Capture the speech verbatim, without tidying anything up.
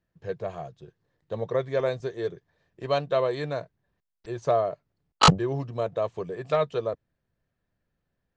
phethahatswe. Democratic Alliance e re e bang taba ena e sa bewe hodima tafole e tla tswela